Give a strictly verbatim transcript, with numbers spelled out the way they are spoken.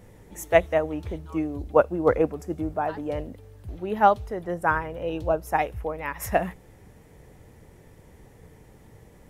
expect that we could do what we were able to do by the end. We helped to design a website for NASA.